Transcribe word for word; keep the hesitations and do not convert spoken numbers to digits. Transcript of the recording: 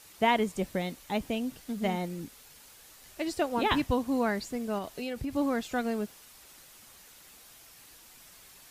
that is different, I think, mm-hmm. than... I just don't want yeah. people who are single, you know, people who are struggling with